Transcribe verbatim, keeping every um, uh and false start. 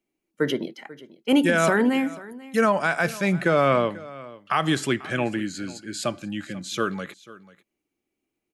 Virginia Tech. Any yeah, concern there? You know, I, I think uh, obviously penalties is, is something you can certainly